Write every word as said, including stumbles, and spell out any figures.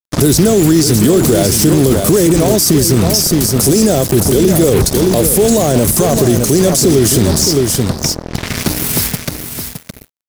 There's no reason your grass shouldn't look great in all seasons. Clean up with Billy Goat, a full line of property cleanup solutions.